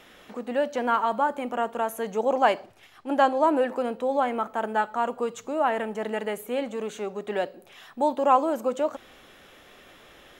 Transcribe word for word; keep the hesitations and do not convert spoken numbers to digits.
күтүлөт жана аба температурасы жогорулайт. Мындан улам өлкөнүн толуу аймактарында кар көчкү, айрым жерлерде сел жүрүшү күтүлөт. Бул тууралуу өзгөчө